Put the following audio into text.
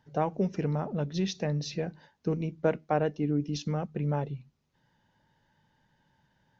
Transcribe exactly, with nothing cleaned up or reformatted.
per tal confirmar l'existència d'un hiperparatiroïdisme primari.